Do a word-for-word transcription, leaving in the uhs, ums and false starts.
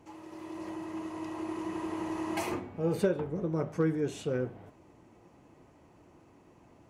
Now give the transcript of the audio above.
As I said in one of my previous uh,